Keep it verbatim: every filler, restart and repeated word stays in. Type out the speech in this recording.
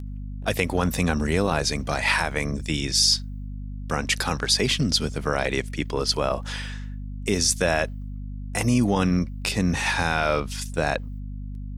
I think one thing I'm realizing by having these brunch conversations with a variety of people as well is that anyone can have that